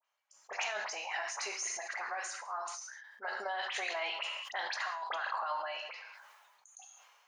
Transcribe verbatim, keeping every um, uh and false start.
The county has two significant reservoirs, McMurtry Lake and Carl Blackwell Lake.